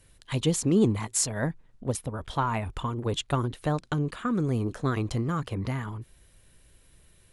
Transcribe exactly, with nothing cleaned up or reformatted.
"I just mean that, sir," was the reply, upon which Gaunt felt uncommonly inclined to knock him down.